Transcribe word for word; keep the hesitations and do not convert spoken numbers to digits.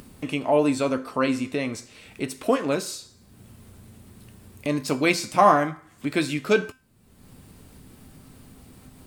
thinking all these other crazy things. It's pointless, and it's a waste of time, because you could